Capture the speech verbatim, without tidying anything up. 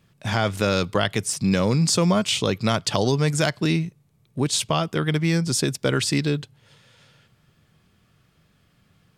have the brackets known so much, like not tell them exactly which spot they're going to be in to say it's better seated.